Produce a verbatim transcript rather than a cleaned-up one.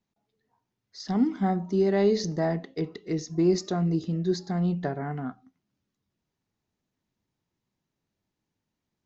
Some have theorized that it is based on the Hindustani Tarana.